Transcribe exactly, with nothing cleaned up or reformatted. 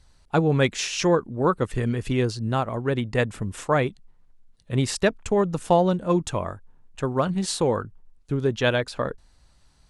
I will make short work of him if he is not already dead from fright." And he stepped toward the fallen Otar to run his sword through the Jedak's heart.